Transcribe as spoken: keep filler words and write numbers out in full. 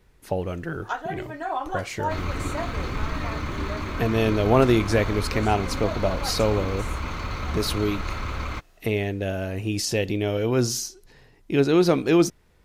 fold under I don't you know, even know. I'm pressure. Like five foot seven. And then uh, one of the executives came out and spoke about solo this week, and uh, he said, you know, it was, it was, it was, um, it was.